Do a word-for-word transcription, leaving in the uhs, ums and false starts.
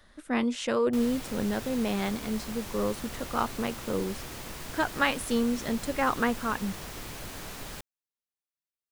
My friend showed me to another man and to the girls who took off my clothes, cut my seams, and took out my cotton.